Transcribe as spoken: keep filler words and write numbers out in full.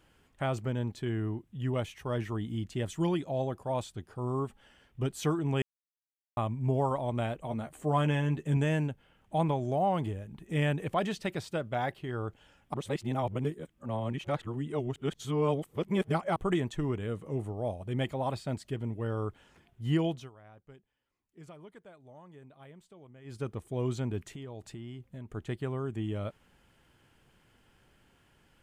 has been into U S Treasury E T Fs, really all across the curve, but certainly um, more on that on that front end and then on the long end. And if I just take a step back here, pretty intuitive overall. They make a lot of sense given where yields are at. But as I look at that long end, I am still amazed at the flows into T L T in particular. The uh,